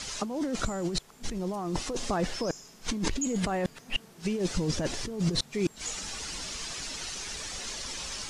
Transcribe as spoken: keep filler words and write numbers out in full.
A motor car was creeping along foot by foot, impeded by a vehicles that filled the street.